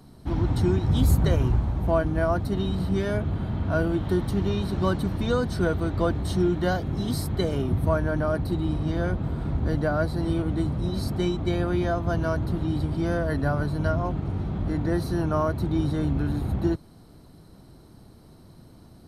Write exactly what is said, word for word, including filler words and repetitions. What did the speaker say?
To East Day for now. Today here, uh, today is go to field trip. We go to the East Day for now. Today here, and that's the East Day area for now. Today here, and that was now. This is now today. This.